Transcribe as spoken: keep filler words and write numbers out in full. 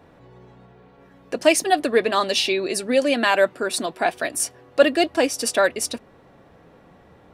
The placement of the ribbon on the shoe is really a matter of personal preference, but a good place to start is to